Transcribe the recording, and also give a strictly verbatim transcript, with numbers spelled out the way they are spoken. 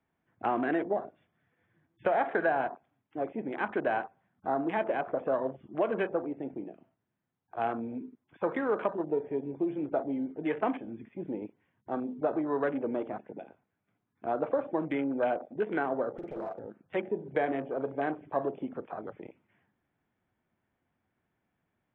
Um, and it was. So after that, no, excuse me, after that, um, we had to ask ourselves, what is it that we think we know? Um, so here are a couple of the conclusions that we, the assumptions, excuse me, um, that we were ready to make after that. Uh, the first one being that this malware, CryptoLocker, takes advantage of advanced public key cryptography.